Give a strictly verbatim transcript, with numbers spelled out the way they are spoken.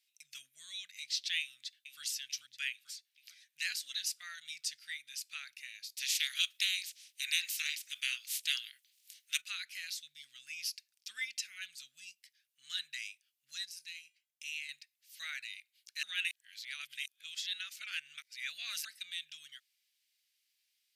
the World Exchange for Central Banks. That's what inspired me to create this podcast, to share updates and insights about Stellar. The podcast will be released three times a week, Monday, Wednesday, and Friday. And recommend doing your